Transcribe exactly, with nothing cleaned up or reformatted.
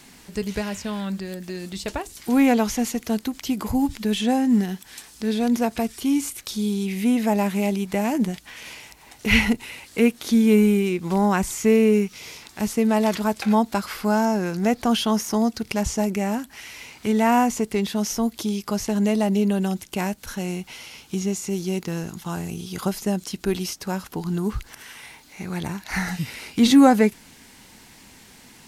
de libération de, de, de Chiapas? Oui, alors ça c'est un tout petit groupe de jeunes, de jeunes zapatistes qui vivent à la Realidad et qui, bon, assez, assez maladroitement parfois, euh, mettent en chanson toute la saga. Et là, c'était une chanson qui concernait l'année quatre-vingt-quatorze et ils essayaient de... Enfin, ils refaisaient un petit peu l'histoire pour nous. Et voilà. Ils jouent avec